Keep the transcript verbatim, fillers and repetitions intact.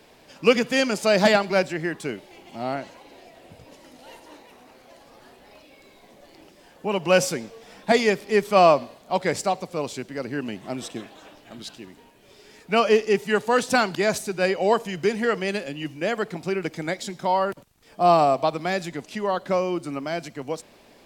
Look at them and say, hey, I'm glad you're here too. All right. What a blessing. Hey, if, if um, okay, stop the fellowship. You got to hear me. I'm just kidding. I'm just kidding. No, if you're a first-time guest today, or if you've been here a minute and you've never completed a connection card, uh, by the magic of Q R codes and the magic of what's